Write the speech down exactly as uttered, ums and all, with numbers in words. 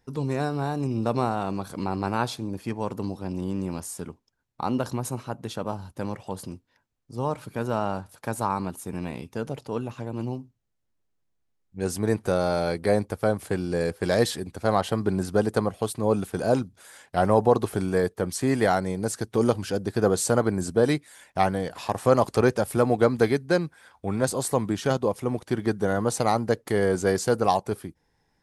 صوتهم ياما يعني إن ده ما ما ما منعش ان في برضه مغنيين يمثلوا. عندك مثلا حد شبه تامر حسني، ظهر في كذا في كذا عمل سينمائي، تقدر تقول لي حاجة منهم؟ يا زميلي انت جاي، انت فاهم في ال- في العشق، انت فاهم، عشان بالنسبه لي تامر حسني هو اللي في القلب. يعني هو برضه في التمثيل، يعني الناس كانت تقول لك مش قد كده، بس انا بالنسبه لي يعني حرفيا اكتريت افلامه جامده جدا، والناس اصلا بيشاهدوا افلامه كتير جدا. يعني مثلا عندك آه، زي سيد العاطفي.